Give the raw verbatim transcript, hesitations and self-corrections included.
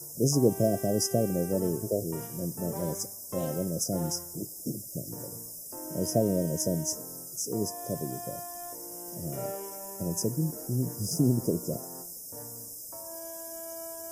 This is a good path. I was talking to my brother, okay. my, my, my, uh, one of my sons. I was talking to one of my sons. It was a couple years back. Uh, and I said, you, you, you need to take that.